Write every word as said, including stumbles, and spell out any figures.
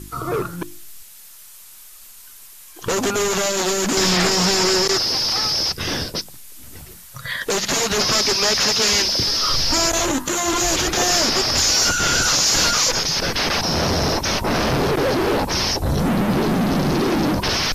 Open the Let's kill the fucking Mexican. Oh, go Mexican!